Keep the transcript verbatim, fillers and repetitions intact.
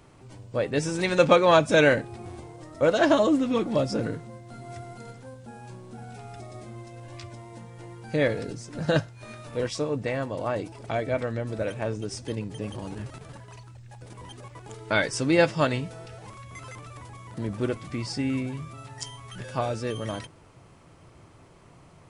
Wait, this isn't even the Pokemon Center. Where the hell is the Pokemon Center? Here it is. They're so damn alike. I gotta remember that it has the spinning thing on there. Alright, so we have honey. Let me boot up the P C. Deposit. We're not.